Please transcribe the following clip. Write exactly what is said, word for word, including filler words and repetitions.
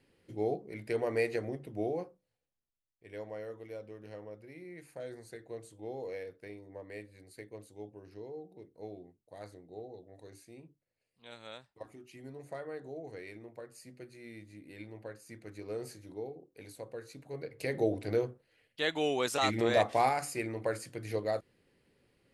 gol, ele tem uma média muito boa. Ele é o maior goleador do Real Madrid, faz não sei quantos gols, é, tem uma média de não sei quantos gols por jogo, ou quase um gol, alguma coisa assim. Aham. Só que o time não faz mais gol, velho. Ele não participa de, de- ele não participa de lance de gol, ele só participa quando é, que é gol, entendeu? Que é gol, Ele exato. não É. dá passe, ele não participa de jogada.